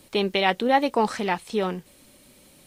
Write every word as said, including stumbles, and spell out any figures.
Temperatura de congelación.